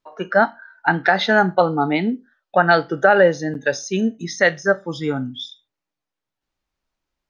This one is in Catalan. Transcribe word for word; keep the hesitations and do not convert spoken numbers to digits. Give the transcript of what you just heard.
òptica en caixa d'empalmament quan el total és entre cinc i setze fusions.